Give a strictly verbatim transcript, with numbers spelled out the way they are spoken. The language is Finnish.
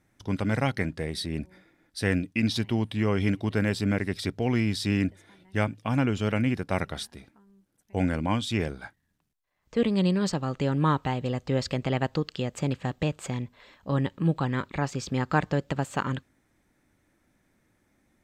yhteiskuntamme rakenteisiin, sen instituutioihin, kuten esimerkiksi poliisiin, ja analysoida niitä tarkasti. Ongelma on siellä. Thüringenin osavaltion maapäivillä työskentelevä tutkija Jennifer Petzen on mukana rasismia kartoittavassa